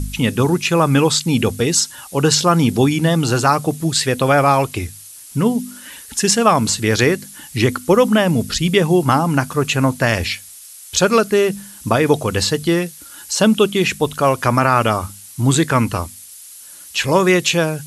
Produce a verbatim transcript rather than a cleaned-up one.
doručila milostný dopis odeslaný vojínem ze zákopů světové války. Nu, chci se vám svěřit, že k podobnému příběhu mám nakročeno též. Před lety, baj oko deseti, jsem totiž potkal kamaráda, muzikanta. Člověče,